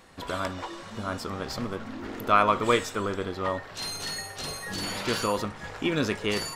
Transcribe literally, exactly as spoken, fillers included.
behind behind some of it. Some of the dialogue, the way it's delivered as well. It's just awesome. Even as a kid,